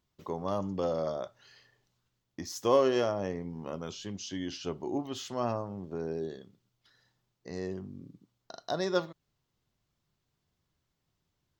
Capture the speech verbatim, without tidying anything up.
מקומם בהיסטוריה עם אנשים שישבעו בשמם, ואני דווקא